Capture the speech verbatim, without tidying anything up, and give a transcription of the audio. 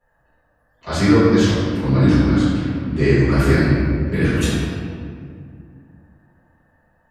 Ha sido eso, con mayúsculas, de educación en escucha.